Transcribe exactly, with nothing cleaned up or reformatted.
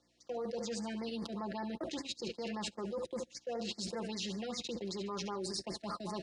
Dobrze znamy i pomagamy. Oczywiście firmaż produktów, pszczelich i zdrowej żywności. Będzie można uzyskać fachowe